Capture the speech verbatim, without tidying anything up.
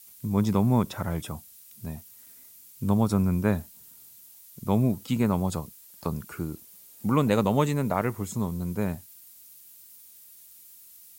뭔지 너무 잘 알죠. 네. 넘어졌는데 너무 웃기게 넘어졌던 그, 물론 내가 넘어지는 나를 볼 수는 없는데